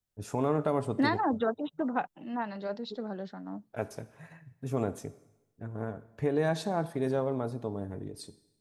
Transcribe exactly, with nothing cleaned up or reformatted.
শোনানোটা আমার সত্যি না খুব না, ভালো। যথেষ্ট ভা- না না, যথেষ্ট ভালো শোনাও। আচ্ছা, শোনাচ্ছি। আহ, ফেলে আসা আর ফিরে যাওয়ার মাঝে তোমায় হারিয়েছি।